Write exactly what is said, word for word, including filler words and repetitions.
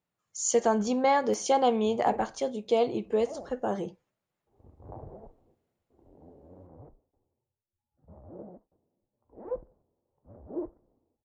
C'est un dimère de cyanamide à partir duquel il peut être préparé.